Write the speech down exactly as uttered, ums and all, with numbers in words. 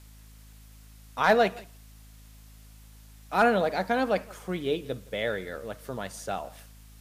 I like, I don't know, like I kind of like create the barrier like for myself.